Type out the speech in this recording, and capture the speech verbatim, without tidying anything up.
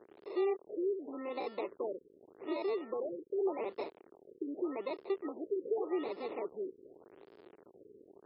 बोललेला doctor खरंच बरेच म्हणाले तुमची मदत खूप महत्वाची आहे माझ्यासाठी.